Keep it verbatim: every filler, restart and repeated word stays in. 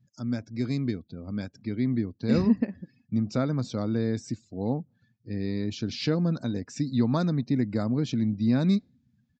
המאתגרים ביותר, המאתגרים ביותר, נמצא למשל ספרו של שרמן אלכסי, יומן אמיתי לגמרי של אינדיאני